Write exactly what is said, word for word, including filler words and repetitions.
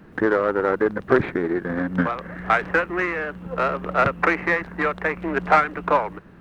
did I that I didn't appreciate it. And well, I certainly uh, uh, appreciate your taking the time to call me.